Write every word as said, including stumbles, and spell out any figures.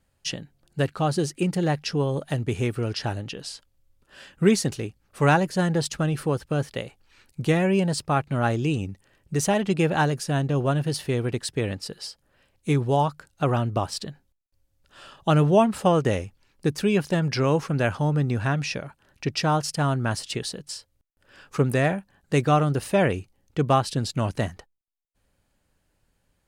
that causes intellectual and behavioral challenges. Recently, for Alexander's twenty-fourth birthday, Gary and his partner Eileen decided to give Alexander one of his favorite experiences, a walk around Boston. On a warm fall day, the three of them drove from their home in New Hampshire to Charlestown, Massachusetts. From there, they got on the ferry to Boston's North End.